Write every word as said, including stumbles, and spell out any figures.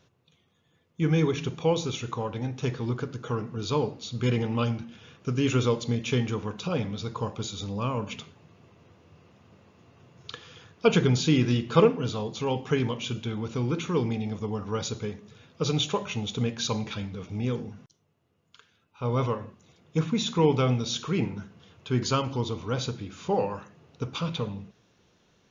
You may wish to pause this recording and take a look at the current results, bearing in mind that these results may change over time as the corpus is enlarged. As you can see, the current results are all pretty much to do with the literal meaning of the word recipe, as instructions to make some kind of meal. However, if we scroll down the screen to examples of recipe for, the pattern